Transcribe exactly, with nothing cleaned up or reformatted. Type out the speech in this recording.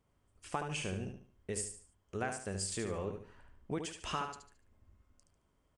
function is less than zero, which part